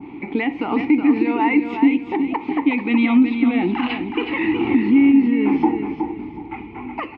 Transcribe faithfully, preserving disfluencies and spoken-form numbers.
kletsen als ik er zo uitzie. Ja, ik ben niet anders gewend. Jezus.